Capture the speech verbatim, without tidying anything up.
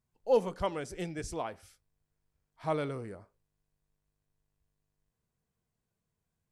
overcomers in this life. Hallelujah.